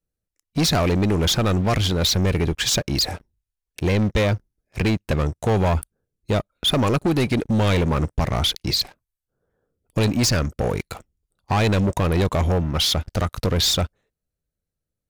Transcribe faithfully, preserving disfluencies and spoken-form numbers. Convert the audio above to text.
Isä oli minulle sanan varsinaisessa merkityksessä isä. Lempeä, riittävän kova ja samalla kuitenkin maailman paras isä. Olin isän poika, aina mukana joka hommassa, traktorissa,